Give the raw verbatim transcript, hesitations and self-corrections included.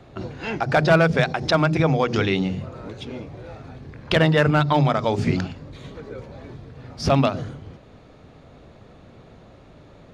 a ka ca Ala fɛ a caman tigɛ mɔgɔ jɔlen ye kɛrɛnkɛrɛnna anw marakaw fɛ yen Samba